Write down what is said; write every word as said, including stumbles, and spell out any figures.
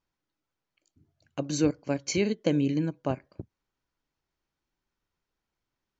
Обзор квартиры Томилино парк.